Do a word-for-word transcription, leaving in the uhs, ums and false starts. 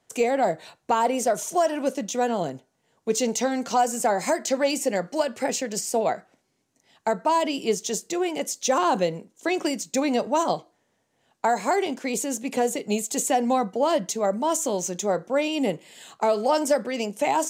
scared, our bodies are flooded with adrenaline, which in turn causes our heart to race and our blood pressure to soar. Our body is just doing its job, and frankly, it's doing it well. Our heart increases because it needs to send more blood to our muscles and to our brain, and our lungs are breathing faster.